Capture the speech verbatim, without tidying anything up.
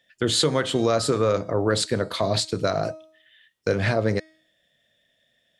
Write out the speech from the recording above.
there's so much less of a, a risk and a cost to that than having